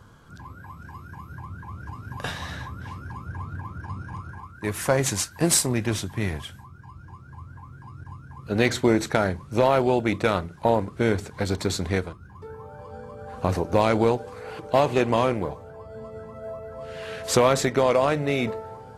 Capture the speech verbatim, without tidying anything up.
Their faces instantly disappeared. The next words came, "Thy will be done on earth as it is in heaven." I thought, thy will? I've led my own will. So I said, God, I need